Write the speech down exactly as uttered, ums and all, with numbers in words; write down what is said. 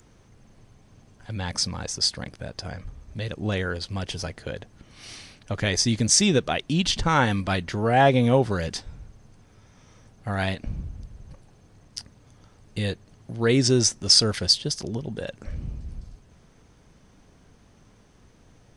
I maximized the strength that time. Made it layer as much as I could. Okay, so you can see that by each time, by dragging over it, all right, it raises the surface just a little bit.